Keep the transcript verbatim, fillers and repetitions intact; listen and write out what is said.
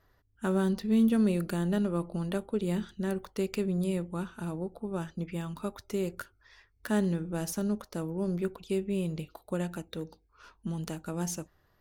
Abantu baingi omu Uganda nibakunda kurya nari kuteeka ebinyeebwa ahabw'okuba nibyanguha kuteeka kandi nibibaasa n'okutaburwa omu by'okurya ebindi kukora akatogo omuntu akabaasa